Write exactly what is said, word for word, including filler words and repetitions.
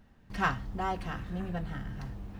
ค่ะได้ค่ะไม่มีปัญหาค่ะ